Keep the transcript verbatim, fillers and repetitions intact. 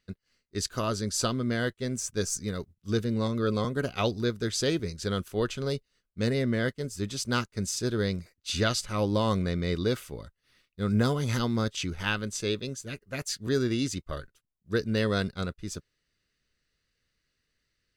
is causing some Americans, this, you know, living longer and longer, to outlive their savings. And unfortunately, many Americans, they're just not considering just how long they may live for. You know, knowing how much you have in savings, that that's really the easy part. Written there on, on a piece of